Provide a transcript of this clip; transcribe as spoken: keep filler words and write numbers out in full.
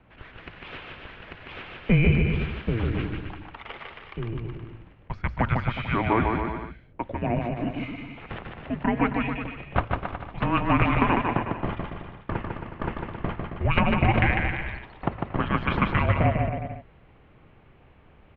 Você pode assistir a live, acumular os pontos. Comprova aqui. Você não vai ajudar não. Hoje eu não bloqueei, mas na sexta-feira eu vou.